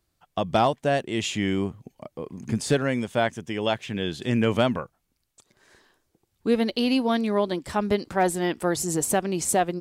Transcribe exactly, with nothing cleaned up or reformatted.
about that issue, considering the fact that the election is in November? We have an eighty-one-year-old incumbent president versus a